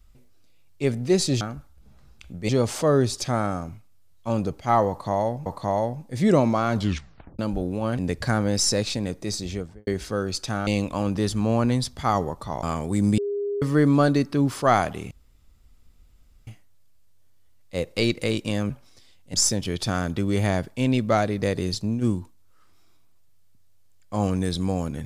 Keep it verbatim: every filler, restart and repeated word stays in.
if this is your first time on the power call, or call, if you don't mind, just number one in the comment section if this is your very first time being on this morning's power call. Uh, we meet every Monday through Friday at eight A M in Central Time. Do we have anybody that is new on this morning?